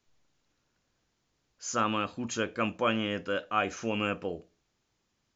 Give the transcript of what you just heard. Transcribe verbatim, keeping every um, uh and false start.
самая худшая компания это iphone apple